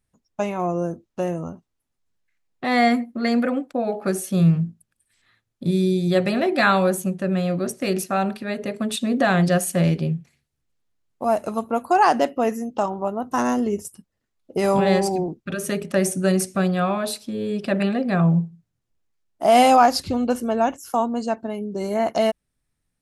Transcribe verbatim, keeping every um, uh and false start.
espanhola dela. É, lembra um pouco, assim. E é bem legal, assim, também. Eu gostei. Eles falaram que vai ter continuidade a série. Ué, eu vou procurar depois, então, vou anotar na lista. É, acho que Eu, para você que está estudando espanhol, acho que, que é bem legal. é, eu acho que uma das melhores formas de aprender é